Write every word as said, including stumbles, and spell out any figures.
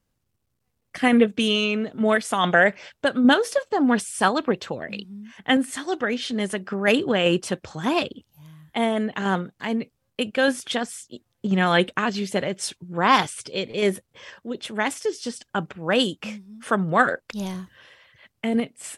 kind of being more somber, but most of them were celebratory. Mm-hmm. And celebration is a great way to play. Yeah. And um, and it goes just, you know, like, as you said, it's rest. It is, which rest is just a break mm-hmm. from work. Yeah. And it's,